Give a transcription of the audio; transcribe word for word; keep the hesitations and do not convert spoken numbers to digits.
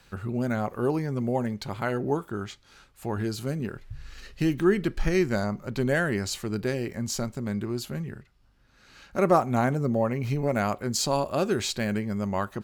who went out early in the morning to hire workers for his vineyard. He agreed to pay them a denarius for the day and sent them into his vineyard. At about nine in the morning he went out and saw others standing in the market